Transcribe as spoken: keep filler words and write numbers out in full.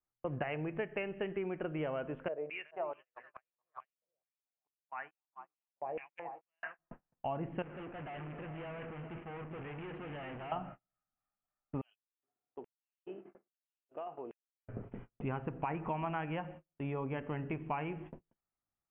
तो diameter ten centimetre दिया हुआ है तो इसका रेडियस क्या हो जाएगा और इस सर्कल का डायमीटर दिया हुआ है ट्वेंटी फोर तो रेडियस हो जाएगा तो का होल। तो यहाँ से पाई कॉमन आ गया तो ये हो गया ट्वेंटी फाइव